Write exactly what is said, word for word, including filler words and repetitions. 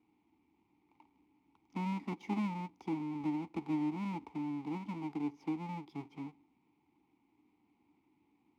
Я не хочу менять тему, давай поговорим о твоем друге на грацевом гиде.